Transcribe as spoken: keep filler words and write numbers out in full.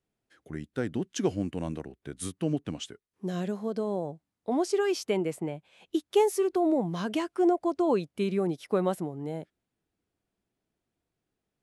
これ一体どっちが本当なんだろうってずっと思ってまして。なるほど。面白い視点ですね。一見するともう真逆のことを言っているように聞こえますもんね。